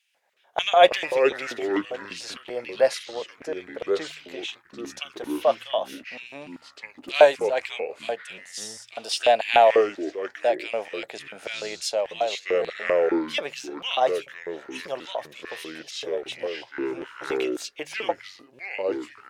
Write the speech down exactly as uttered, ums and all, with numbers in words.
And I don't think it needs to be any less for justification. It's time to fuck off. Mm-hmm. I, I, can't, I don't understand how that kind of work has been valued so highly. Yeah, because I think a lot of people think it's so. I think it's, it's not